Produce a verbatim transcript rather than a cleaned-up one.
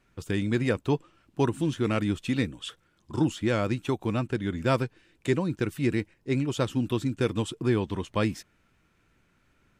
de inmediato por funcionarios chilenos. Rusia ha dicho con anterioridad que no interfiere en los asuntos internos de otros países.